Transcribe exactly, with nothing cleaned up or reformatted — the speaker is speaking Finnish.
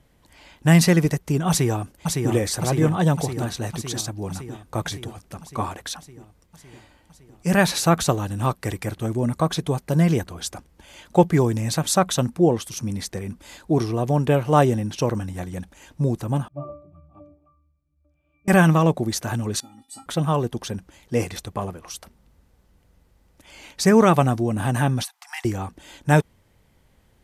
Näin selvitettiin asiaa, asiaa Yleisradion ajankohtaislähetyksessä vuonna kaksituhattakahdeksan. Eräs saksalainen hakkeri kertoi vuonna kaksituhattaneljätoista kopioineensa Saksan puolustusministerin Ursula von der Leyenin sormenjäljen muutaman valokuvan avulla. Erään valokuvista hän oli saanut Saksan hallituksen lehdistöpalvelusta. Seuraavana vuonna hän hämmästytti mediaa näyttämällä